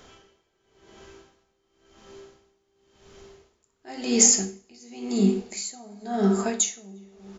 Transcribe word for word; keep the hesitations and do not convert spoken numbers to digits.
алиса извини все на хочу